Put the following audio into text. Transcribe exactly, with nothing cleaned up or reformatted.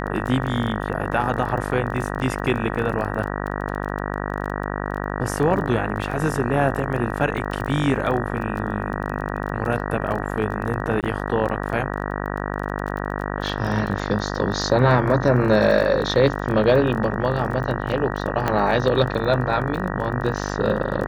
دي بي يعني ده ده حرفيا دي دي سكيل كده لوحدها. بس برضه يعني مش حاسس ان هي هتعمل الفرق الكبير او في المرتب او في ان انت يختارك، فاهم؟ مش عارف يا اسطى، بس انا عامه آه، شايف مجال البرمجه عامه حلو بصراحه. انا عايز اقول لك ان انا ابن عمي مهندس آه،